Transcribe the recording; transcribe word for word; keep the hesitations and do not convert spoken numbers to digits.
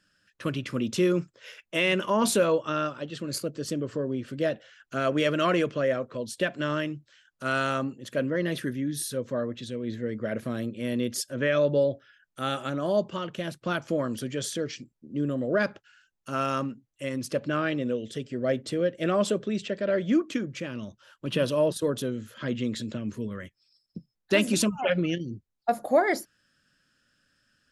twenty twenty-two. And also, uh, I just want to slip this in before we forget. Uh, we have an audio play out called Step Nine. Um, it's gotten very nice reviews so far, which is always very gratifying. And it's available uh, on all podcast platforms. So just search New Normal Rep um, and Step Nine, and it'll take you right to it. And also, please check out our YouTube channel, which has all sorts of hijinks and tomfoolery. Thank you so much for having me on. Of course.